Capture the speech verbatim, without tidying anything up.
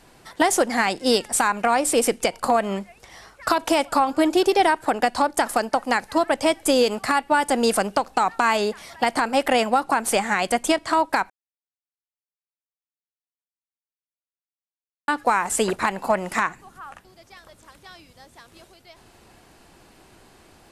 และสูญหายอีกสามร้อยสี่สิบเจ็ดคนขอบเขตของพื้นที่ที่ได้รับผลกระทบจากฝนตกหนักทั่วประเทศจีนคาดว่าจะมีฝนตกต่อไปและทำให้เกรงว่าความเสียหายจะเทียบเท่ากับมากกว่า สี่พัน คนค่ะ